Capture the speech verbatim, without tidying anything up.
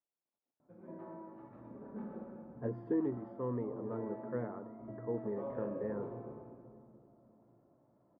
As soon as he saw me among the crowd, he called me to come down.